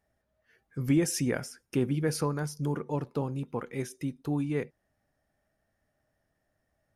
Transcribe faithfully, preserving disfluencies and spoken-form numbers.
Vi scias, ke vi bezonas nur ordoni por esti tuje.